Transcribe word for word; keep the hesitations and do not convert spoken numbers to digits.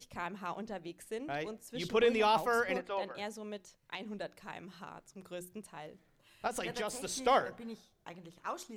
Kilometer pro Stunde unterwegs sind right? und zwischen you put in the offer and it's over. Dann eher so mit hundert Kilometer pro Stunde zum größten Teil. That's like ja, just the start. Da bin ich eigentlich ausschließlich